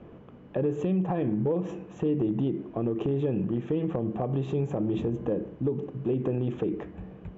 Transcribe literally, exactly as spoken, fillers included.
At the same time, both say they did, on occasion, refrain from publishing submissions that looked blatantly fake.